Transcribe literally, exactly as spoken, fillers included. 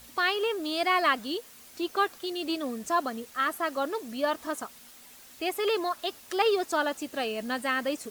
तपाईले मेरा लागि टिकट किनिदिनुहुन्छ भनी आशा गर्नु व्यर्थ छ। त्यसैले म एक्लै यो चलचित्र हेर्न जाँदैछु।